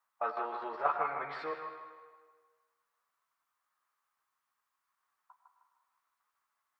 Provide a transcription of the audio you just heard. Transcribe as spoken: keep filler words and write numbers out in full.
Also so Sachen, wenn ich so...